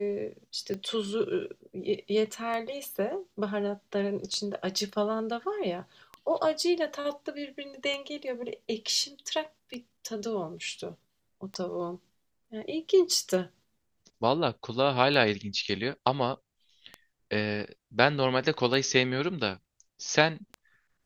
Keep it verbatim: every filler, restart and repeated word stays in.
işte tuzu e, yeterliyse, baharatların içinde acı falan da var ya, o acıyla tatlı birbirini dengeliyor. Böyle ekşimtırak bir tadı olmuştu o tavuğun. Yani ilginçti. Valla kulağa hala ilginç geliyor ama e, ben normalde kolayı sevmiyorum da sen